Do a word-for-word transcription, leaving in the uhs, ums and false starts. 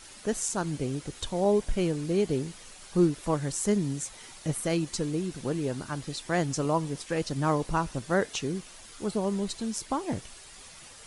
This Sunday the tall pale lady, who for her sins essayed to lead William and his friends along the straight and narrow path of virtue, was almost inspired.